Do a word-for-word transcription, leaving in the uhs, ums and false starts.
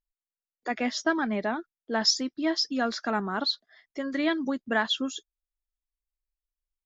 D'aquesta manera, les sípies i els calamars tindrien vuit braços.